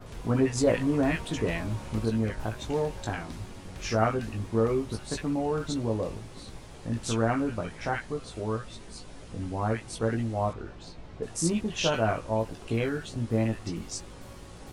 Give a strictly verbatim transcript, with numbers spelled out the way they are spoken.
when as yet New Amsterdam was a mere pastoral town, shrouded in groves of sycamores and willows, and surrounded by trackless forests and wide-spreading waters that seemed to shut out all the cares and vanities